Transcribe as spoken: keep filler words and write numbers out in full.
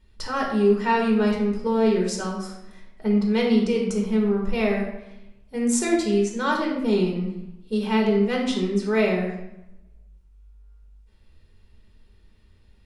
taught you how you might employ yourself, and many did to him repair, and certes not in vain, he had inventions rare.